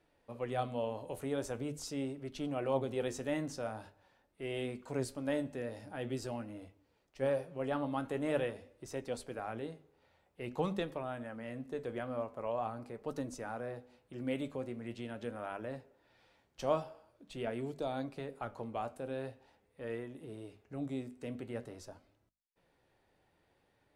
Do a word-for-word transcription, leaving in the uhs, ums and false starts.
Vogliamo offrire servizi vicino al luogo di residenza e corrispondente ai bisogni, cioè vogliamo mantenere i sette ospedali e contemporaneamente dobbiamo però anche potenziare il medico di medicina generale. Ciò ci aiuta anche a combattere eh, i lunghi tempi di attesa.